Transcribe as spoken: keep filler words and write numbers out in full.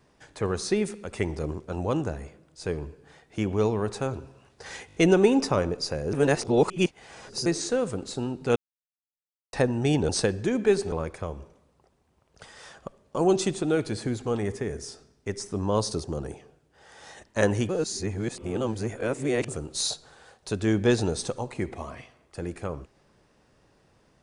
to receive a kingdom, and one day, soon, he will return. In the meantime, it says, his servants and the ten mina said, do business till I come. I want you to notice whose money it is. It's the master's money. And he gives the servants to do business, to occupy till he comes.